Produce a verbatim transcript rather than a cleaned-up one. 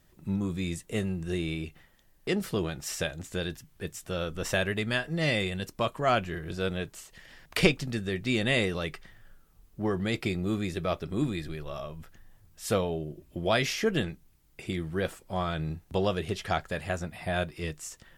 movies in the influence sense, that it's it's the, the Saturday matinee and it's Buck Rogers and it's caked into their D N A. Like, we're making movies about the movies we love. So why shouldn't he riff on beloved Hitchcock that hasn't had its